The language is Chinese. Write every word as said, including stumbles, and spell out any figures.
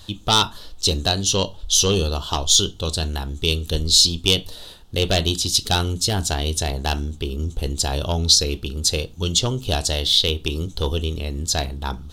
一八，简单说，所有的好事都在南边跟西边。礼拜二这一天，正财在南边，偏财往西边找，文昌徛在西边，桃花人缘在南